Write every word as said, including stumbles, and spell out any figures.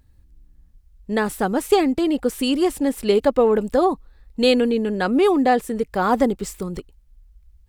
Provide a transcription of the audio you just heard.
నా సమస్య అంటే నీకు సీరియస్నెస్ లేకపోవడంతో నేను నిన్ను నమ్మి ఉండాల్సింది కాదనిపిస్తోంది.